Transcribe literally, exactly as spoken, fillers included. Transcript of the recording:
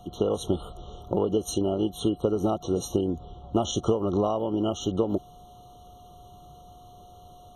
To je osmeh ovoj deci na licu i kada znate da ste im našli krov nad glavom i našli dom.